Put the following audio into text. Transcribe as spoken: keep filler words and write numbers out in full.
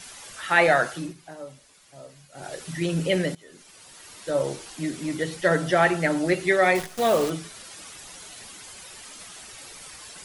hierarchy of, of uh, dream images. So you, you just start jotting down with your eyes closed